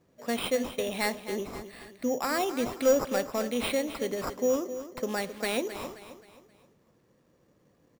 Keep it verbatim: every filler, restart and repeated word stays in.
questions they have is, do I disclose my condition to the school, to my friends?